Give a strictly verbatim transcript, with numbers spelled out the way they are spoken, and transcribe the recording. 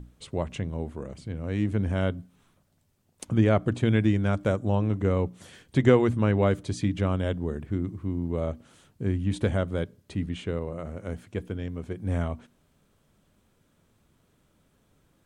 watching over us. You know, I even had the opportunity not that long ago to go with my wife to see John Edward, who who uh, used to have that T V show. Uh, I forget the name of it now.